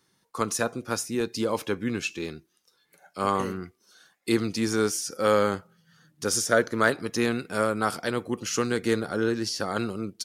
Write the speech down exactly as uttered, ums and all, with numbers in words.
Konzerten passiert, die auf der Bühne stehen. Okay. Ähm, eben dieses, äh, das ist halt gemeint mit denen, äh, nach einer guten Stunde gehen alle Lichter an und